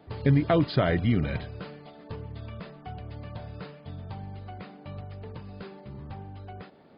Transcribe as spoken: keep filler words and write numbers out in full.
in the outside unit.